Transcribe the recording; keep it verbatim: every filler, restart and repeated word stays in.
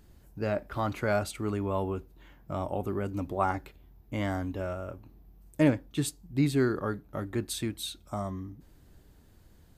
that contrast really well with uh, all the red and the black. And uh, anyway, just these are, are, are good suits. Um,